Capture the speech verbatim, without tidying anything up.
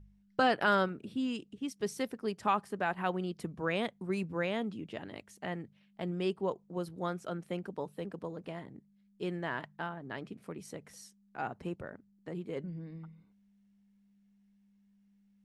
But um, he he specifically talks about how we need to brand rebrand eugenics and and make what was once unthinkable thinkable again in that uh, nineteen forty-six uh, paper that he did. Mm-hmm.